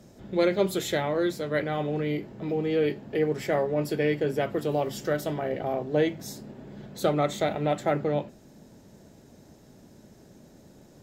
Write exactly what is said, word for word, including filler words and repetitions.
When it comes to showers, uh, right now I'm only I'm only able to shower once a day because that puts a lot of stress on my uh, legs. So I'm not trying I'm not trying to put on.